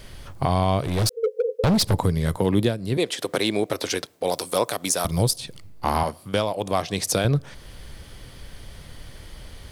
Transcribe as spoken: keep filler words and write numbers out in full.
A ja som veľmi spokojný, ako ľudia, neviem, či to príjmú, pretože bola to veľká bizárnosť a veľa odvážnych scén.